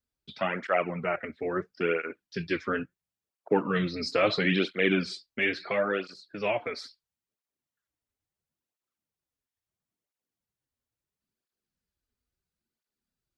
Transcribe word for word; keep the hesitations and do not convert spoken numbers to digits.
time traveling back and forth to to different courtrooms and stuff. So he just made his made his car as his office.